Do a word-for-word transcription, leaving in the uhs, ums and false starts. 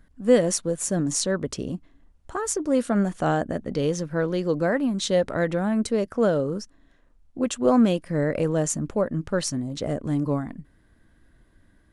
This with some acerbity, possibly from the thought that the days of her legal guardianship are drawing to a close, which will make her a less important personage at Llangorren.